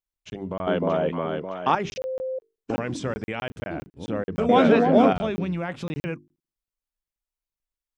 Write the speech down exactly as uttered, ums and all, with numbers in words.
By my, my, my I sh or I'm sorry, the iPad. Sorry about the one that. The one play when you actually hit it.